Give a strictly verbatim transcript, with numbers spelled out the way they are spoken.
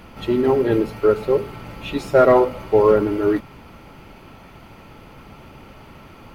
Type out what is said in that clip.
Cappuccino and espresso, she set out for an Americano.